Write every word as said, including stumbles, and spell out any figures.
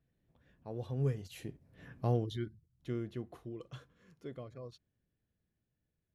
啊，我很委屈，然后我就就就哭了。最搞笑的是，